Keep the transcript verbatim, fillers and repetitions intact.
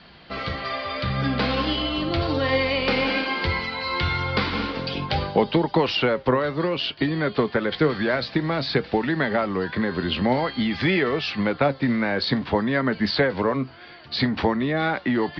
Ο Τούρκος πρόεδρος είναι το τελευταίο διάστημα σε πολύ μεγάλο εκνευρισμό, ιδίως μετά την συμφωνία με τη Σέβρον, συμφωνία η οποία